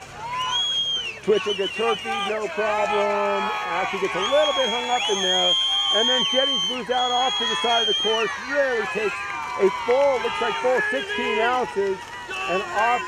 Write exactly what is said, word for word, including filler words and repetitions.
Twitch will get turkey, no problem. Actually gets a little bit hung up in there. And then Jennings moves out off to the side of the course, really takes a full, looks like full sixteen ounces, and off